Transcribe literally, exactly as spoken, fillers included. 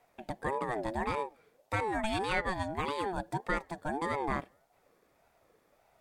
கொண்டு வந்ததுடன் தன்னுடைய ஞாபகங்களையும் ஒத்து பார்த்து கொண்டு வந்தார்.